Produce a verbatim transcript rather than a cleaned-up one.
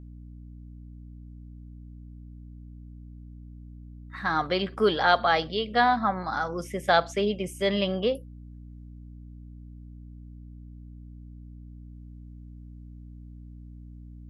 हाँ बिल्कुल, आप आइएगा, हम अ, उस हिसाब से ही डिसीजन लेंगे।